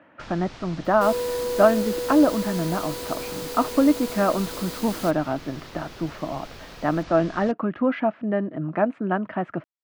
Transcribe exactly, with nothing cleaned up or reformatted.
Vernetzung bedarf, sollen sich alle untereinander austauschen. Auch Politiker und Kulturförderer sind dazu vor Ort. Damit sollen alle Kulturschaffenden im ganzen Landkreis gefördert